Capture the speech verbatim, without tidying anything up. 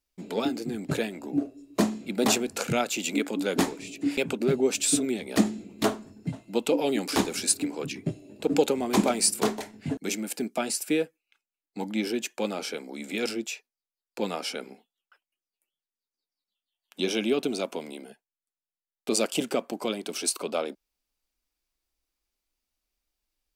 błędnym kręgu i będziemy tracić niepodległość. Niepodległość sumienia. Bo to o nią przede wszystkim chodzi. To po to mamy państwo. Byśmy w tym państwie mogli żyć po naszemu i wierzyć po naszemu. Jeżeli o tym zapomnimy, to za kilka pokoleń to wszystko dalej